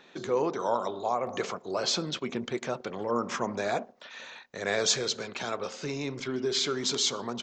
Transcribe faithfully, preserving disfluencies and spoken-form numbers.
ago. There are a lot of different lessons we can pick up and learn from that. And as has been kind of a theme through this series of sermons,